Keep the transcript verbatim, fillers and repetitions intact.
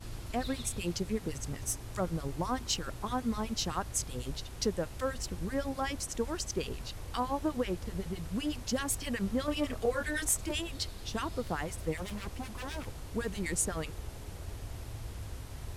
Every stage of your business, from the launch your online shop stage to the first real-life store stage, all the way to the did we just hit a million orders stage, Shopify is there to help you grow. Whether you're selling